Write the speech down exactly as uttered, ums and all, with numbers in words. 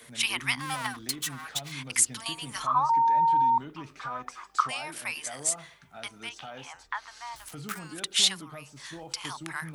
She had written a note to Root, explaining the whole clear phrases and begging him and the man of Root chivalry to help her.